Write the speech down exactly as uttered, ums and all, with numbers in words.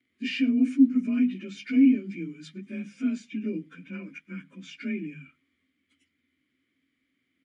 The show often provided Australian viewers with their first look at outback Australia.